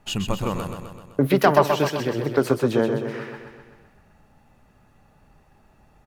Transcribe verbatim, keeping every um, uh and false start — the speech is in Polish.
Naszym patronem. Witam was wszystkich, jak zwykle co tydzień.